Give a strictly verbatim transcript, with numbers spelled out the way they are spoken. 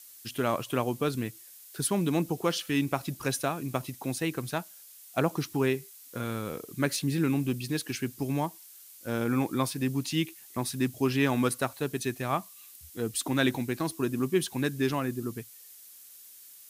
je te la je te la repose, mais très souvent, on me demande pourquoi je fais une partie de presta, une partie de conseil comme ça, alors que je pourrais euh, maximiser le nombre de business que je fais pour moi, euh, le, lancer des boutiques, lancer des projets en mode startup, et cetera, euh, puisqu'on a les compétences pour les développer, puisqu'on aide des gens à les développer.